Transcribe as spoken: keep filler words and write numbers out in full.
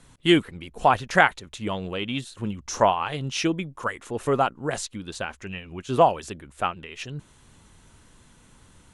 You can be quite attractive to young ladies when you try, and she'll be grateful for that rescue this afternoon, which is always a good foundation.